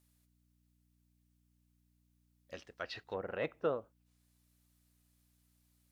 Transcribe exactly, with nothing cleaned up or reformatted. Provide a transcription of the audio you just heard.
El tepache, correcto.